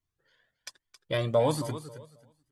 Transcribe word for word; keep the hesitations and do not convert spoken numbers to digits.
يعني بوظت